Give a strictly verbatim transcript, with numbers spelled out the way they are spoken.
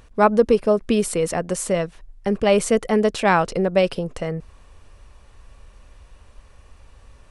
Rub the pickled pieces at the sieve and place it and the trout in a baking tin.